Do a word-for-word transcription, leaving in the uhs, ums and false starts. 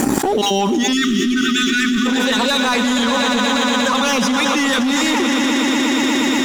โอ้พี่ทำยังไงดีทำไงชีวิตดีอ่ะพี่